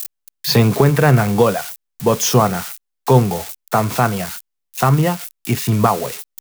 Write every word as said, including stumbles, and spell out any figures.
Se encuentra en Angola, Botsuana, Congo, Tanzania, Zambia y Zimbabue.